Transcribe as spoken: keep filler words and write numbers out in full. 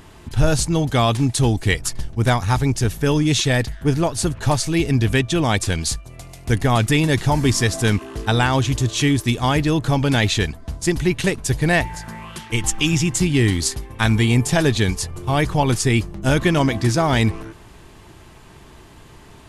Personal garden toolkit without having to fill your shed with lots of costly individual items. The Gardena Combi system allows you to choose the ideal combination. Simply click to connect. It's easy to use, and the intelligent, high-quality, ergonomic design